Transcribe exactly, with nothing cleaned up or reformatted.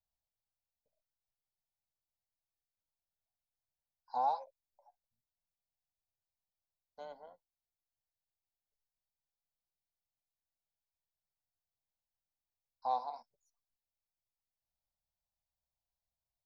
हाँ। हम्म हम्म। हाँ हाँ।